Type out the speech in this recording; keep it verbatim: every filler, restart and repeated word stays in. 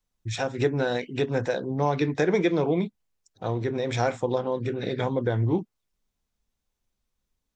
مش عارف، جبنه جبنه تق- نوع جبنه تقريبا جبنه رومي او جبنه ايه، مش عارف والله نوع الجبنه ايه اللي هم بيعملوه.